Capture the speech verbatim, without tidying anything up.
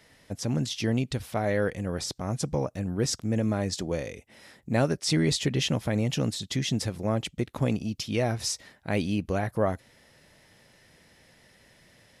at someone's journey to FIRE in a responsible and risk-minimized way. Now that serious traditional financial institutions have launched Bitcoin E T Fs, that is. BlackRock,